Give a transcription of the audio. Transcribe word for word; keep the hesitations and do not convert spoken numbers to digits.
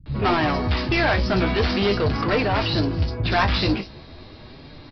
Smile. Here are some of this vehicle's great options: traction